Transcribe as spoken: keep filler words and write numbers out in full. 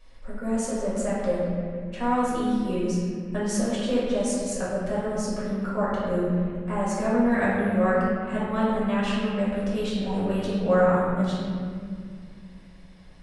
Progressives accepted. Charles E. Hughes, an Associate Justice of the Federal Supreme Court who, as Governor of New York, had won a national reputation by waging war on religion.